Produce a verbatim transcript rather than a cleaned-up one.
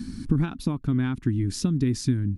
Perhaps I'll come after you someday soon.